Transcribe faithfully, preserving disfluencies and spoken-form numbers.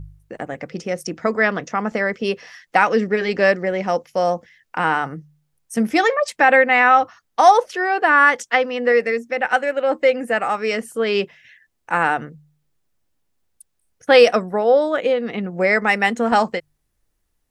like a P T S D program, like trauma therapy. That was really good, really helpful. Um, so I'm feeling much better now. All through that, I mean, there, there's been other little things that obviously um, play a role in, in where my mental health is.